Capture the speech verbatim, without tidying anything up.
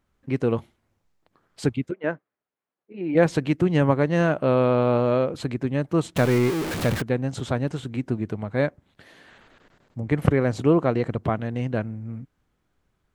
gitu loh. Segitunya. Iya segitunya makanya eh, segitunya tuh cari cari kerjaan yang susahnya tuh segitu gitu makanya mungkin freelance dulu kali ya ke depannya nih dan